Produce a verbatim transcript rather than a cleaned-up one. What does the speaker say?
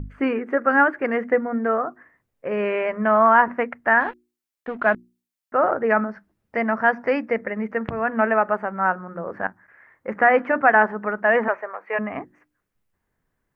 Sí, supongamos que en este mundo eh, no afecta tu casco, digamos, te enojaste y te prendiste en fuego, no le va a pasar nada al mundo, o sea, está hecho para soportar esas emociones